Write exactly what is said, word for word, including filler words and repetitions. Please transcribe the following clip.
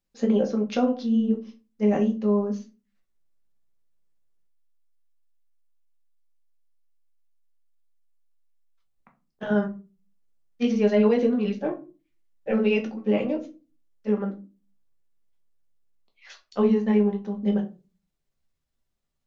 Los anillos son chunky, delgaditos. Ajá. Sí, sí, sí, o sea, yo voy haciendo mi lista, pero cuando llegue tu cumpleaños, te lo mando. Oye, está bien bonito, de más.